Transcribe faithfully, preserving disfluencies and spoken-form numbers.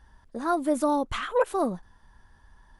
Love is all-powerful.